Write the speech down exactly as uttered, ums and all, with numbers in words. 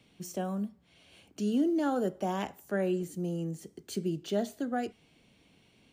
Stone. Do you know that that phrase means to be just the right